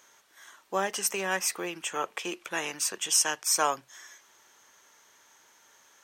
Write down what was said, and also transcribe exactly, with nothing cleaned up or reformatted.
Why does the ice cream truck keep playing such a sad song?